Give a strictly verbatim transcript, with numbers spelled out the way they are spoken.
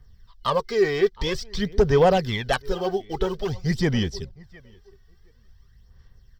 আমাকে টেস্ট স্ট্রিপটা দেওয়ার আগে ডাক্তারবাবু ওটার উপর হেঁচে দিয়েছেন।